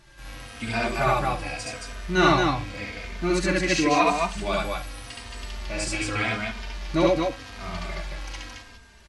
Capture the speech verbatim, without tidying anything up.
Do you have a problem with that, Sensor? No. No. Okay. No one's gonna piss you off? What? What? That's the ramp? Nope. Nope. Oh, okay.